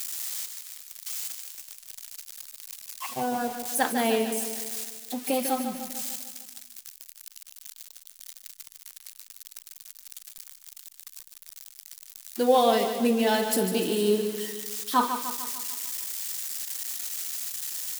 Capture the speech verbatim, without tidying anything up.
Ờ, dạo này ok không? Đúng rồi, mình ờ, chuẩn bị học.